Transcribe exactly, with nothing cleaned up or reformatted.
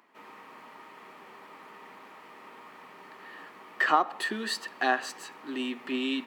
Captust est libido.